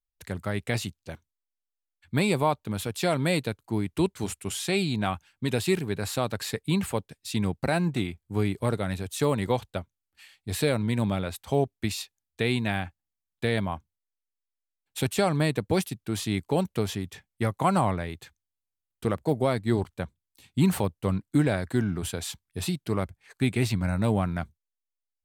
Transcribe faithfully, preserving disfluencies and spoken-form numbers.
hetkel ka ei käsitle. Meie vaatame sotsiaalmeediat kui tutvustusseina, mida sirvides saadakse infot sinu brändi või organisatsiooni kohta. Ja see on minu meelest hoopis teine teema. Sotsiaalmeedia postitusi, kontosid ja kanaleid tuleb kogu aeg juurde. Infot on ülekülluses ja siit tuleb kõige esimene nõuanne.